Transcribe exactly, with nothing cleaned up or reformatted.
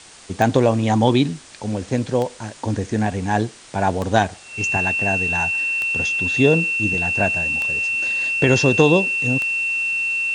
y tanto la unidad móvil como el Centro Concepción Arenal para abordar esta lacra de la prostitución y de la trata de mujeres. Pero sobre todo